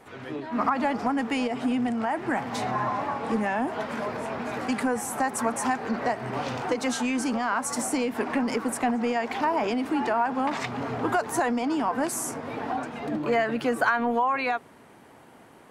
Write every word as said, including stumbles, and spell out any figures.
I don't want to be a human lab rat, you know, because that's what's happened. That they're just using us to see if it can, if it's going to be okay. And if we die, well, we've got so many of us. Yeah, because I'm worried.